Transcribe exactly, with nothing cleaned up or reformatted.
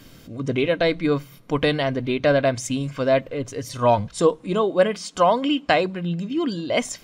the data type you have put in and the data that I'm seeing for that, it's it's wrong. So, you know, when it's strongly typed, it'll give you less